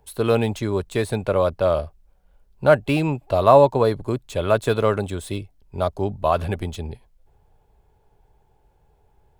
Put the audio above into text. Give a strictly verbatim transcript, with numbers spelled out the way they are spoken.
సంస్థలోంచి వచ్చేసిన తర్వాత నా టీం తలా ఒక వైపుకు చెల్లాచెదరవడం చూసి నాకు బాధనిపించింది.